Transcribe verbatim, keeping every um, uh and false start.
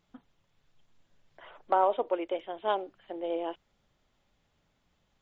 Ba, oso polita izan zen, jende